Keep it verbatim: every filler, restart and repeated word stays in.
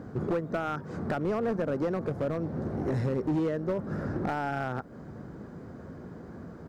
cincuenta camiones de relleno que fueron eh, yendo a